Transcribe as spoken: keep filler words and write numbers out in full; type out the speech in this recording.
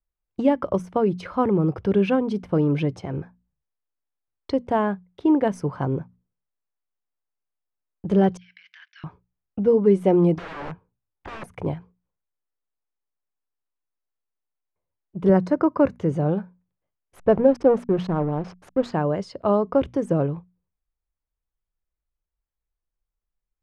Jak oswoić hormon, który rządzi Twoim życiem? Czyta Kinga Suchan. Dla Ciebie, tato. Byłbyś ze mnie dumny. Tęsknię. Dlaczego kortyzol? Z pewnością słyszałaś, słyszałeś o kortyzolu.